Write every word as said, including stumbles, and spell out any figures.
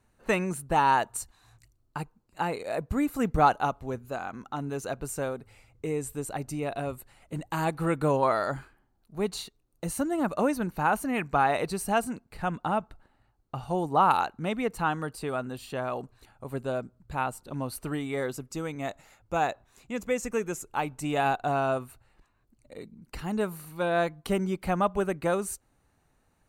things that I, I, I briefly brought up with them on this episode is this idea of an egregore, which is something I've always been fascinated by. It just hasn't come up a whole lot, maybe a time or two on this show over the past almost three years of doing it. But, you know, it's basically this idea of uh, kind of, uh, can you come up with a ghost